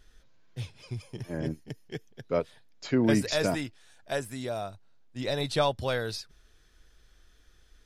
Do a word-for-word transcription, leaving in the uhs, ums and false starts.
And about two weeks as, as the as the uh, the N H L players